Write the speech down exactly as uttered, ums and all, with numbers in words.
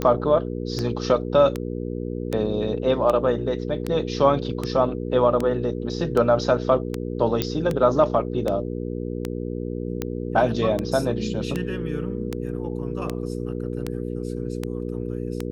farkı var. Sizin kuşakta e, ev araba elde etmekle şu anki kuşağın ev araba elde etmesi dönemsel fark dolayısıyla biraz daha farklıydı abi. Bence yani. Sen ne düşünüyorsun? Bir şey demiyorum. Yani o konuda haklısın. Hakikaten enflasyonist bir ortamdayız.